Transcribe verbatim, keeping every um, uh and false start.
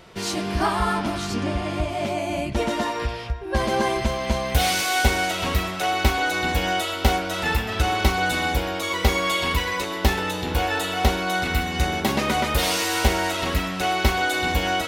Chicago today, get it up right away.